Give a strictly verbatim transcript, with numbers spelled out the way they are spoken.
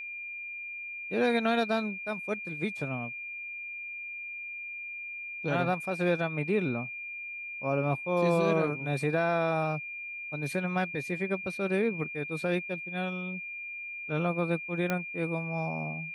Yo creo que no era tan, tan fuerte el bicho, no, no era Claro. tan fácil de transmitirlo. O a lo Sí, eso era, mejor po. necesitaba condiciones más específicas para sobrevivir, porque tú sabes que al final los locos descubrieron que como